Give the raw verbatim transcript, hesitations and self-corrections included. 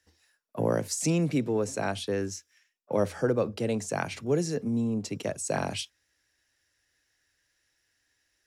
or have seen people with sashes, or have heard about getting sashed. What does it mean to get sashed?